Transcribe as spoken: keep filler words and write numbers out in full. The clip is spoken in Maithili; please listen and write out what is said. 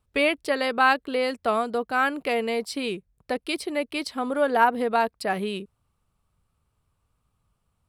पेट चलयबाक लेल तँ दोकान कयने छी तँ किछु नहि किछु हमरो लाभ होयबाक चाही।